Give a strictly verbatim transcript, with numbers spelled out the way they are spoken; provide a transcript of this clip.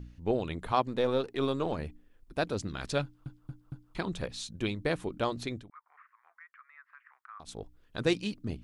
born in Carbondale, Illinois, but that doesn't matter. Countess doing barefoot dancing to work off the mortgage on the ancestral castle, and they eat me.